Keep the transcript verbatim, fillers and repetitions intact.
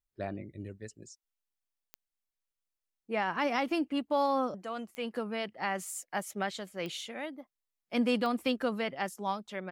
planning in their business. Yeah, I, I think people don't think of it as, as much as they should. And they don't think of it as long-term